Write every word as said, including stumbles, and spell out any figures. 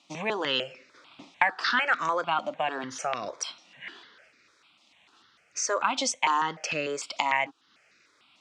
really are kind of all about the butter and salt. So I just add, taste, add,